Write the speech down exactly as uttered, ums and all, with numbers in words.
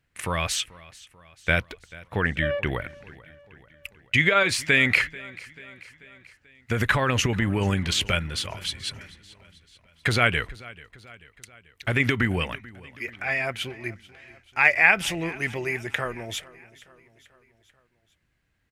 for us. That, according to DeWitt. Do you guys think that the Cardinals will be willing to spend this offseason? Because I do. I think they'll be willing. I absolutely, I absolutely believe the Cardinals